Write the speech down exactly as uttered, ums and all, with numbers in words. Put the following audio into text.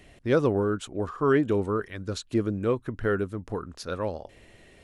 The other words were hurried over and thus given no comparative importance at all.